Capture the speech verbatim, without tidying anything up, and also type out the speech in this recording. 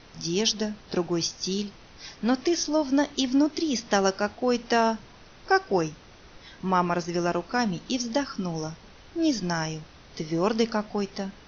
одежда, другой стиль. Но ты словно и внутри стала какой-то... Какой? Мама развела руками и вздохнула. Не знаю, твердый какой-то.